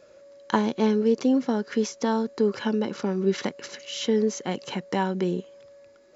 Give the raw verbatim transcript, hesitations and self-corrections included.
I am waiting for Cristal to come back from Reflections at Keppel Bay